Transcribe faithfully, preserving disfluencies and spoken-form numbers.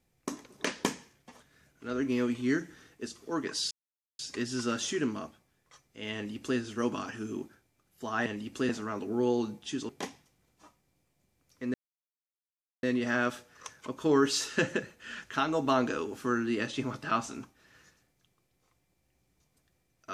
Another game over here is Orgus. This is a shoot 'em up, and you play this robot who fly and you play this around the world. Choose, and then you have, of course, Congo Bongo for the S G one thousand.